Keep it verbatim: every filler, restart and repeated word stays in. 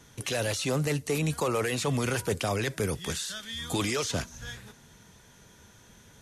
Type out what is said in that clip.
Declaración del técnico Lorenzo muy respetable, pero pues curiosa.